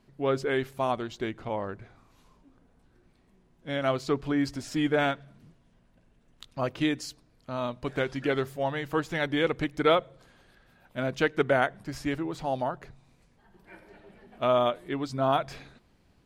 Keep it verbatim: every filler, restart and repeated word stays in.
was a Father's Day card. And I was so pleased to see that. My kids uh, put that together for me. First thing I did, I picked it up, and I checked the back to see if it was Hallmark. Uh, it was not.